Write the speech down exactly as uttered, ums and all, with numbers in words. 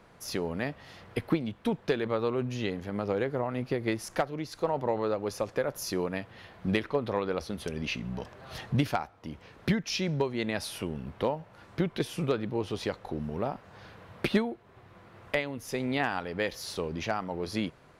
e quindi tutte le patologie infiammatorie croniche che scaturiscono proprio da questa alterazione del controllo dell'assunzione di cibo. Difatti, più cibo viene assunto, più tessuto adiposo si accumula, più è un segnale verso, diciamo così,